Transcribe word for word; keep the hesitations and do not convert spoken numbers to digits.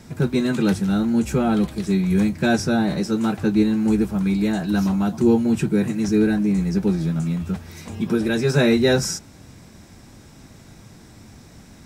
marcas vienen relacionadas mucho a lo que se vivió en casa, esas marcas vienen muy de familia, la mamá tuvo mucho que ver en ese branding, en ese posicionamiento, y pues gracias a ellas